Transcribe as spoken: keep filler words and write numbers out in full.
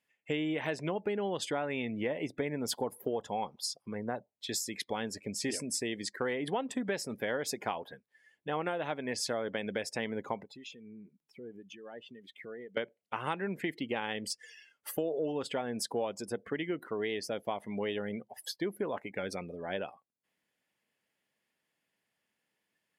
He has not been All-Australian yet. He's been in the squad four times. I mean, that just explains the consistency yep. of his career. He's won two best and fairest at Carlton. Now, I know they haven't necessarily been the best team in the competition through the duration of his career, but one hundred fifty games, four All-Australian squads. It's a pretty good career so far from Weitering. I still feel like it goes under the radar.